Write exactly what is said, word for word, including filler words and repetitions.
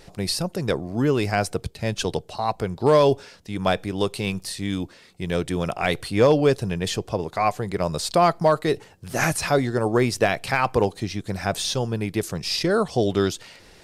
Something that really has the potential to pop and grow that you might be looking to, you know, do an I P O with, an initial public offering, get on the stock market. That's how you're going to raise that capital, because you can have so many different shareholders.